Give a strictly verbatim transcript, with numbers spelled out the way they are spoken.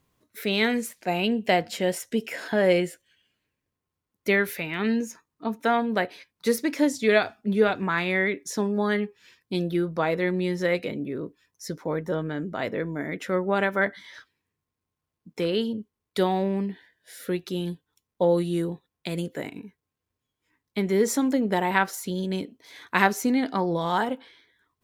fans think that just because they're fans of them, like just because you you admire someone and you buy their music and you support them and buy their merch or whatever, they don't freaking owe you anything. And this is something that I have seen it I have seen it a lot